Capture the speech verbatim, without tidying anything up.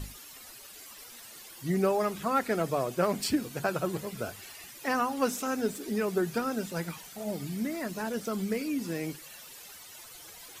You know what I'm talking about, don't you? That, I love that. And all of a sudden, it's, you know, they're done. It's like, oh, man, that is amazing.